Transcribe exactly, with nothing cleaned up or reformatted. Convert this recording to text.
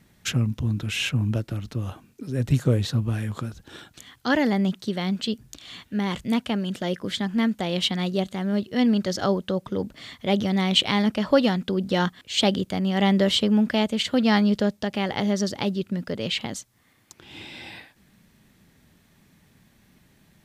pontosan betartva az etikai szabályokat. Arra lennék kíváncsi, mert nekem, mint laikusnak nem teljesen egyértelmű, hogy ön, mint az Autóklub regionális elnöke, hogyan tudja segíteni a rendőrség munkáját, és hogyan jutottak el ehhez az együttműködéshez?